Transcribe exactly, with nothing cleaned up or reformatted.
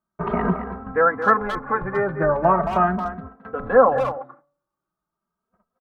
They're incredibly inquisitive. They're a lot of fun. The milk